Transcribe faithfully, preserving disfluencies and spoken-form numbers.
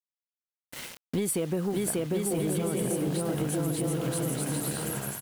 Vi ser behov. Vi ser behov.